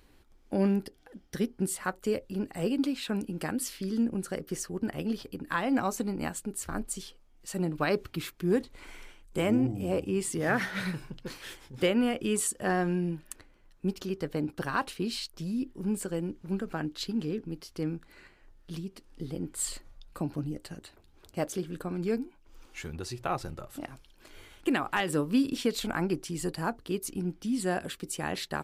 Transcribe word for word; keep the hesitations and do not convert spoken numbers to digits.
Und drittens, habt ihr ihn eigentlich schon in ganz vielen unserer Episoden, eigentlich in allen außer den ersten zwanzig, seinen Vibe gespürt. Denn uh. er ist, ja, denn er ist ähm, Mitglied der Band Bratfisch, die unseren wunderbaren Jingle mit dem Lied Lenz komponiert hat. Herzlich willkommen, Jürgen. Schön, dass ich da sein darf. Ja. Genau, also wie ich jetzt schon angeteasert habe, geht es in dieser Spezialstaffel